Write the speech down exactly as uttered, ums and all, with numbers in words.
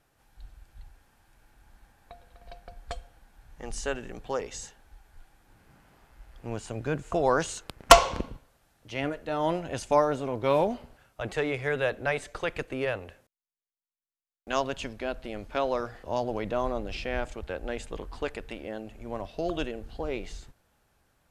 and set it in place. And with some good force, jam it down as far as it'll go until you hear that nice click at the end. Now that you've got the impeller all the way down on the shaft with that nice little click at the end, you want to hold it in place